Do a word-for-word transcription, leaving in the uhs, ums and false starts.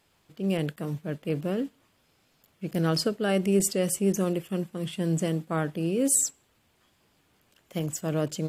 and comfortable. We can also apply these dresses on different functions and parties. Thanks for watching.